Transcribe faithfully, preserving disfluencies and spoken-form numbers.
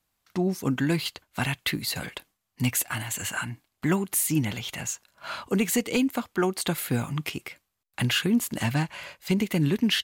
Stuf und Lücht, war dat Tüshöld. Nix anders is an. Bloß Sienelichters. Und ich sit einfach bloß dafür und kick. Am schönsten ever find ich den lütten